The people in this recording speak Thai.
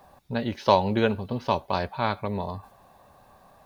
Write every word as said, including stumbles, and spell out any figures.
ในอีกสองเดือนผมต้องสอบปลายภาคแล้วหมอ